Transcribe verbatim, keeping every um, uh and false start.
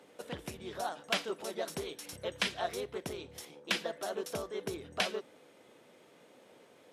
Faire finira par te poignarder. Aime-t-il à répéter? Il n'a pas le temps d'aimer, par le